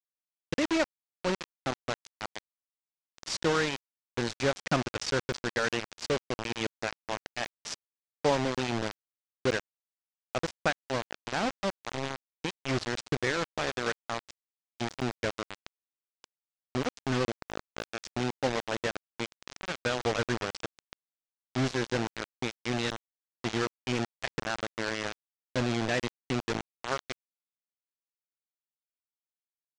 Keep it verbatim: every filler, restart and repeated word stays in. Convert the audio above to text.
Maybe have one story that has just come to the surface regarding social media platform X, formerly known as Twitter. Uh, this platform is now allowing users to verify their accounts using government. And what's notable is that this new form of identification is not available everywhere. So users in the European Union, the European Economic Area, and the United Kingdom are